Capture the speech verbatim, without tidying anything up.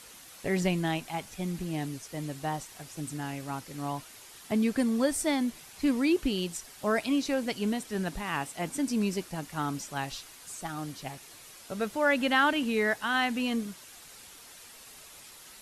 Thursday night at ten p.m. to spin the best of Cincinnati rock and roll. And you can listen to repeats or any shows that you missed in the past at cincymusic.com slash soundcheck. But before I get out of here, I being